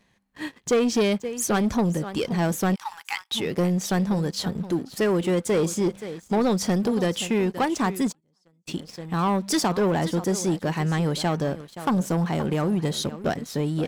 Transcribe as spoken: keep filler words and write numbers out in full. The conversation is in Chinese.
这一些酸痛的点，还有酸痛的感觉跟酸痛的程度，所以我觉得这也是某种程度的去观察自己的身体，然后至少对我来说，这是一个还蛮有效的放松还有疗愈的手段，所以也